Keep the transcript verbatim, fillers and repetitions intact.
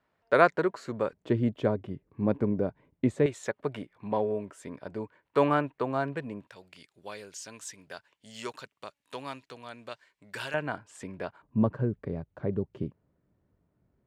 ꯇꯔꯥꯇꯔꯨꯛ ꯁꯨꯕ ꯆꯍꯤꯆꯥꯒꯤ ꯃꯇꯨꯡꯗ ꯏꯁꯩ ꯁꯛꯄꯒꯤ ꯃꯑꯣꯡꯁꯤꯡ ꯑꯗꯨ ꯇꯣꯉꯥꯟ ꯇꯣꯉꯥꯟꯕ ꯅꯤꯡꯊꯧꯒꯤ ꯋꯥꯌꯦꯜꯁꯪꯁꯤꯡꯗ ꯌꯣꯛꯈꯠꯄ ꯇꯣꯉꯥꯟ ꯇꯣꯉꯥꯟꯕ ꯘꯔꯥꯅꯥꯁꯤꯡꯗ ꯃꯈꯜ ꯀꯌꯥ ꯈꯥꯏꯗꯣꯛꯈꯤ꯫